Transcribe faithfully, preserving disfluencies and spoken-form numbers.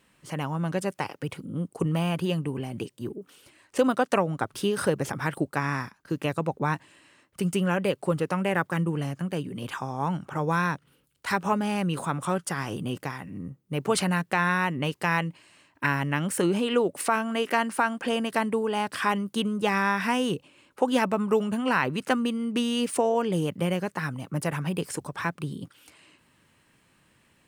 แสดงว่ามันก็จะแตะไปถึงคุณแม่ที่ยังดูแลเด็กอยู่ซึ่งมันก็ตรงกับที่เคยไปสัมภาษณ์ครูก้าคือแกก็บอกว่าจริงๆแล้วเด็กควรจะต้องได้รับการดูแลตั้งแต่อยู่ในท้องเพราะว่าถ้าพ่อแม่มีความเข้าใจในการในโภชนาการในการอ่านหนังสือให้ลูกฟังในการฟังเพลงในการดูแลครรภ์กินยาให้พวกยาบำรุงทั้งหลายวิตามิน B โฟเลตใดๆก็ตามเนี่ยมันจะทำให้เด็กสุขภาพดี